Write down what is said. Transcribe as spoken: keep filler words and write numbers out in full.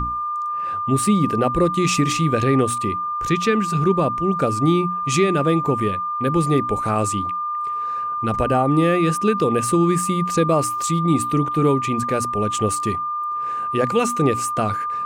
Musí jít naproti širší veřejnosti, přičemž zhruba půlka z ní žije na venkově nebo z něj pochází. Napadá mě, jestli to nesouvisí třeba s třídní strukturou čínské společnosti. Jak vlastně vztah